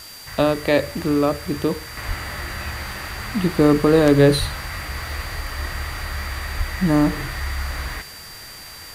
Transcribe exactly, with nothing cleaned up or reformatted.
uh, kayak gelap gitu juga boleh ya guys. Nah